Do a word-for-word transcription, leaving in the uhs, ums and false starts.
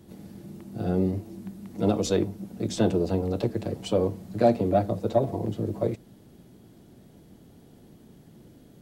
Um, and that was the extent of the thing on the ticker tape. So the guy came back off the telephone sort of quite